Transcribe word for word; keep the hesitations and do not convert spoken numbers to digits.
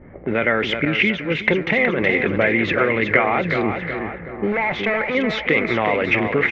that our species was contaminated by these early gods and lost our instinct knowledge and performance.